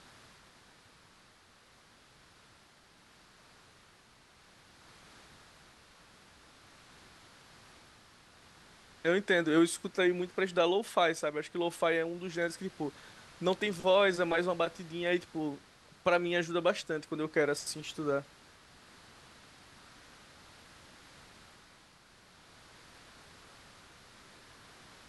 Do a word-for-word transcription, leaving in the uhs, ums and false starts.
Eu entendo, eu escutei muito pra estudar lo-fi, sabe? Acho que lo-fi é um dos gêneros que, tipo, não tem voz, é mais uma batidinha aí, tipo, pra mim ajuda bastante quando eu quero, assim, estudar.